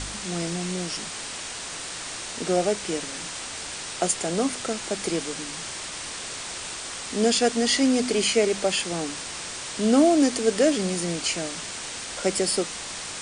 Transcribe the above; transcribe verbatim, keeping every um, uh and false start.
моему мужу. Глава первая. Остановка по требованию. Наши отношения трещали по швам, но он этого даже не замечал, хотя, собственно,